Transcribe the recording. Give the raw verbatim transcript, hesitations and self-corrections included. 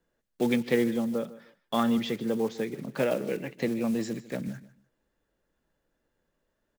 Bugün televizyonda ani bir şekilde borsaya girme kararı vererek televizyonda izlediklerimle.